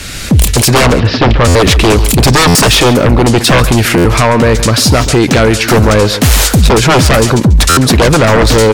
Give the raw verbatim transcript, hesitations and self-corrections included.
And today I'm at the Synthron H Q. In today's session I'm going to be talking you through how I make my snappy garage drum layers. So it's really starting to come together now as a